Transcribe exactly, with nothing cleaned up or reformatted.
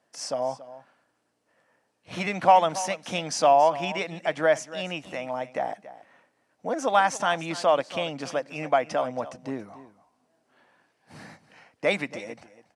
Saul. He didn't call him King Saul. He didn't address anything like that. When's the last time you saw the king just let anybody tell him what to do? David did.